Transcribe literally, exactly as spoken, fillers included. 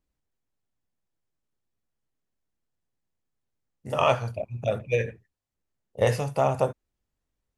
No, eso está bastante, eso está bastante.